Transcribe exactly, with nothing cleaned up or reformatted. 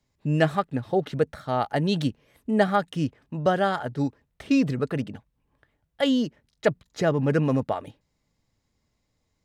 ꯅꯍꯥꯛꯅ ꯍꯧꯈꯤꯕ ꯊꯥ ꯑꯅꯤꯒꯤ ꯅꯍꯥꯛꯀꯤ ꯚꯔꯥ ꯑꯗꯨ ꯊꯤꯗ꯭ꯔꯤꯕ ꯀꯔꯤꯒꯤꯅꯣ? ꯑꯩ ꯆꯞ ꯆꯥꯕ ꯃꯔꯝ ꯑꯃ ꯄꯥꯝꯃꯤ꯫